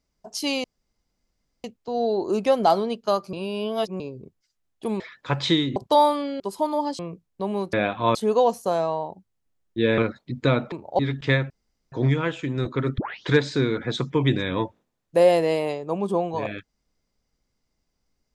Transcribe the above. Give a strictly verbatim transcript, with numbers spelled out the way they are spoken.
같이 또 의견 나누니까 굉장히 좀 같이, 어떤 또 선호하신 너무 예, 어, 즐거웠어요. 예, 일단 음, 어, 이렇게 공유할 수 있는 그런 스트레스 해소법이네요. 네네. 너무 좋은 것 같아요. 예.